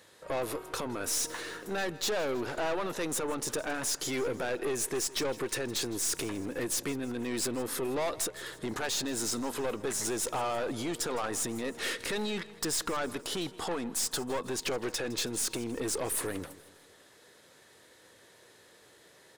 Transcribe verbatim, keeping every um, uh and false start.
of Commerce. Now, Joe, uh, one of the things I wanted to ask you about is this job retention scheme. It's been in the news an awful lot. The impression is there's an awful lot of businesses are utilising it. Can you describe the key points to what this job retention scheme is offering?